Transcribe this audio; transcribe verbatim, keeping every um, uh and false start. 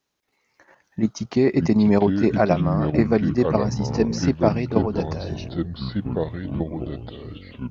Les tickets étaient numérotés à la main et validés par un système séparé d'horodatage.